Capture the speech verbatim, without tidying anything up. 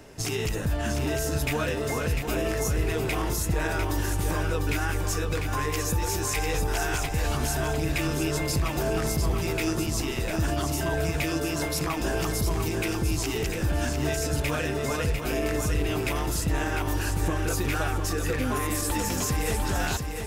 Yeah, this is what it is, and it won't stop. From the block to the reds, this is hip hop. I'm smoking doobies, I'm smoking, I'm smoking doobies, yeah. I'm smoking doobies, I'm smoking, I'm smoking doobies, yeah. This is what it is, and it won't stop. From the block to the reds, this is hip hop.